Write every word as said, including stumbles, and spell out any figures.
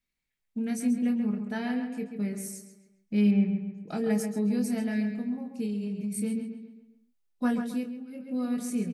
una simple mortal que pues eh, la escogió, o sea, la ven como que dicen, cualquier mujer pudo haber sido,